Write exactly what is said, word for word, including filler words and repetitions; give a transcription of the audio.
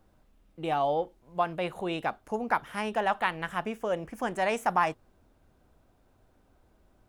เดี๋ยวบอลไปคุยกับผู้กำกับให้ก็แล้วกันนะคะพี่เฟิร์นพี่เฟิร์นจะได้สบาย